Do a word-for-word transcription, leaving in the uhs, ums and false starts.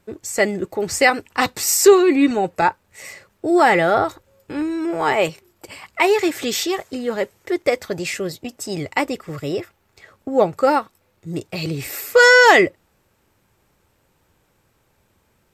ça ne me concerne absolument pas. Ou alors, ouais, à y réfléchir, il y aurait peut-être des choses utiles à découvrir. Ou encore, mais elle est folle!